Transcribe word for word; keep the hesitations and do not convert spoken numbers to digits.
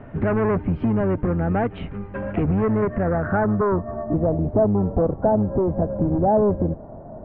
Estamos en la oficina de Pronamach, que viene trabajando y realizando importantes actividades en